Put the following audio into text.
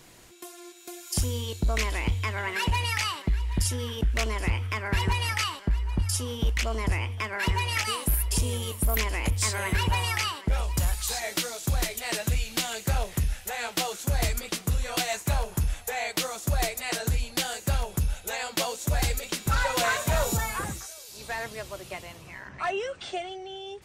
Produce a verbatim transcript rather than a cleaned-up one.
She will never ever run away. She will never ever run away. She will never ever run away. She will never ever run away. Go, bad girl swag, Natalie, none go. Lambo swag, make you blew your ass go. Bad girl swag, Natalie, none go. Lambo swag, make you blew your ass go. You better be able to get in here. Are you kidding me?